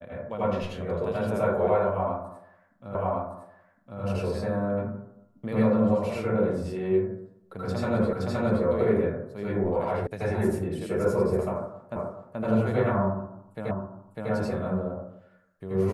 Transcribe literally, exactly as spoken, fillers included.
万纸是没有的，但是在国外的话，呃呃，首先没有那么多吃的，以及可能相对可能相对比较贵一点，所以我还是在家里自己学着做一些饭，但但都是非常非常非常简单的，比如